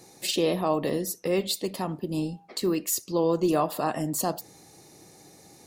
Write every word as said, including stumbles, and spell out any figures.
Shareholders urged the company to explore the offer and subsequently